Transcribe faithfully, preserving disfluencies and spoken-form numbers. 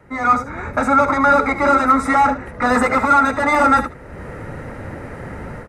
Eso es lo primero que quiero denunciar, que desde que fueron detenidos...